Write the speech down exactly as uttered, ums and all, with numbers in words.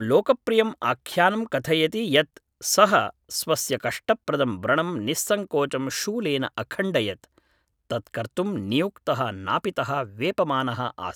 लोकप्रियम् आख्यानं कथयति यत् सः स्वस्य कष्टप्रदं व्रणं निस्सङ्कोचं शूलेन अखण्डयत्, तत् कर्तुं नियुक्तः नापितः वेपमानः आसीत्।